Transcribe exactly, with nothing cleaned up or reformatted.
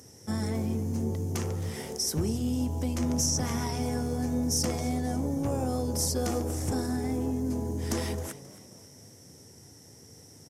Sweeping silence in a world so fine.